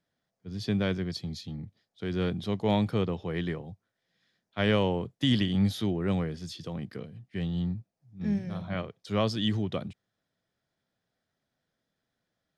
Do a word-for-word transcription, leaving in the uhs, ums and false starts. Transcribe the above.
可是现在这个情形，随着你说观光客的回流，还有地理因素，我认为也是其中一个原因。嗯，嗯那还有主要是医护短缺。